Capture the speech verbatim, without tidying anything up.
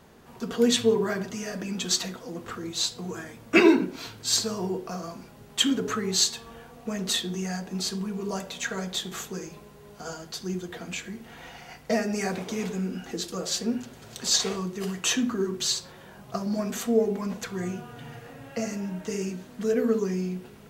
The police will arrive at the abbey and just take all the priests away. So um, two of the priests went to the abbey and said, we would like to try to flee, uh, to leave the country. And the abbot gave them his blessing. So there were two groups, um, one four, one three, and they literally